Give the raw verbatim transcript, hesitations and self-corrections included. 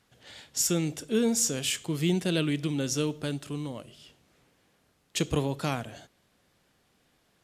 sunt însăși cuvintele lui Dumnezeu pentru noi. Ce provocare!